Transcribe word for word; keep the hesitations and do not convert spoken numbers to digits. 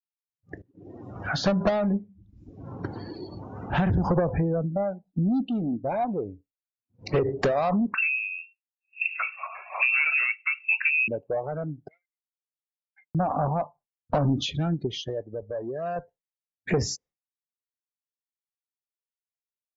اصلا بله، حرف خدا پیغمبر میگیم، بله، ادعا میکنیم، واقعا هم ما آقا آنچنان که شاید و باید